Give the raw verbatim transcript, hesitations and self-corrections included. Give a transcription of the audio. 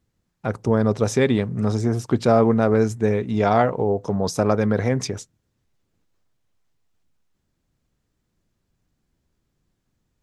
Actúa en otra serie. No sé si has escuchado alguna vez de E R o como sala de emergencias.